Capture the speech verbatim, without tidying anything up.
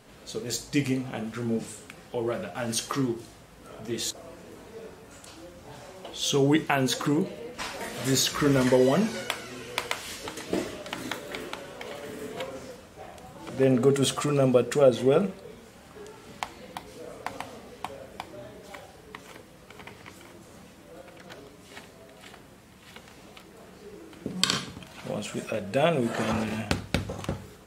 So let's dig in and remove, or rather unscrew this. So we unscrew this screw number one, then go to screw number two as well. Once we are done, we can uh,